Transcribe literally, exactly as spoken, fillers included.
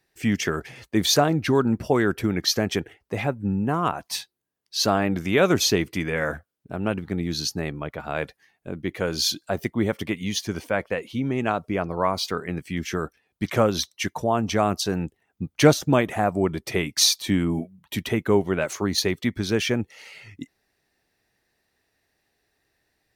future. They've signed Jordan Poyer to an extension. They have not signed the other safety there. I'm not even going to use his name, Micah Hyde, uh, because I think we have to get used to the fact that he may not be on the roster in the future because Jaquan Johnson just might have what it takes to to take over that free safety position.